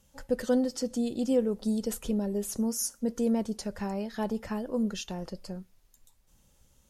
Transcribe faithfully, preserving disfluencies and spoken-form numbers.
begründete die Ideologie des Kemalismus, mit dem er die Türkei radikal umgestaltete.